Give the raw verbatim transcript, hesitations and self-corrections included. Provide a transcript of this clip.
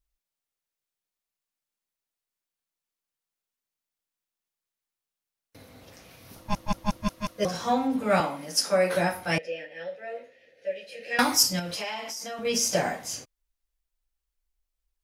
It's Homegrown. It's choreographed by Dan Eldred. thirty-two counts, no tags, no restarts.